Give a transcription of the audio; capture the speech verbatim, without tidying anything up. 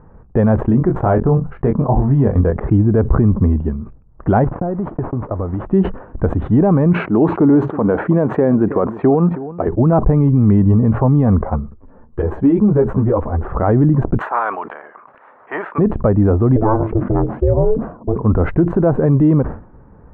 Denn als linke Zeitung stecken auch wir in der Krise der Printmedien. Gleichzeitig ist uns aber wichtig, dass sich jeder Mensch losgelöst von der finanziellen Situation bei unabhängigen Medien informieren kann. Deswegen setzen wir auf ein freiwilliges Bezahlmodell. Hilf mit bei dieser solidarischen Finanzierung und unterstütze das N D mit